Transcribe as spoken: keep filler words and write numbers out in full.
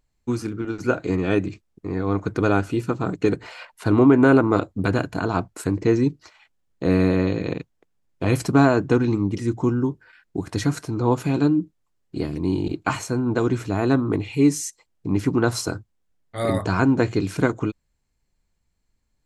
بلوز البلوز لا يعني عادي يعني، وانا كنت بلعب فيفا فكده. فالمهم ان انا لما بدات العب فانتازي، آه عرفت بقى الدوري الانجليزي كله، واكتشفت ان هو فعلا يعني احسن دوري في العالم من حيث ان فيه منافسه. انت اه. عندك الفرق كلها